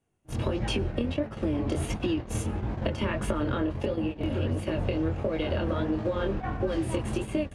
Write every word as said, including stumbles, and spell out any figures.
Point to inter-clan disputes. Attacks on unaffiliated gangs have been reported along the one, one sixty-six,